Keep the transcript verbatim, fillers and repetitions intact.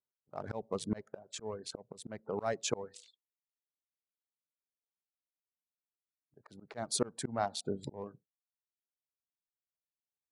God, help us make that choice. Help us make the right choice. Because we can't serve two masters, Lord.